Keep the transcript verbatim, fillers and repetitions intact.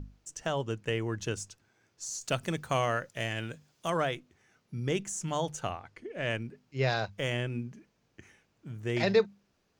tell that they were just stuck in a car and, all right, make small talk. And yeah. And they... And it,